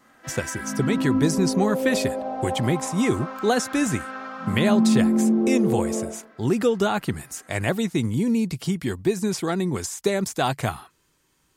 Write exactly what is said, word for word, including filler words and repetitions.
Processes to make your business more efficient, which makes you less busy. Mail checks, invoices, legal documents, and everything you need to keep your business running with Stamps dot com.